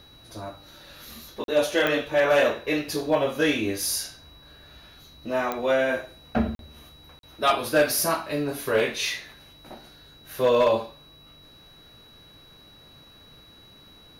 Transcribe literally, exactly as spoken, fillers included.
Put the Australian Pale Ale into one of these. Now, uh, that was then sat in the fridge for